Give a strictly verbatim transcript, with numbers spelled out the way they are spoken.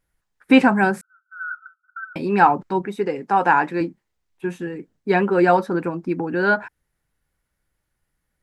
非常非常每一秒都必须得到达这个就是严格要求的这种地步。我觉得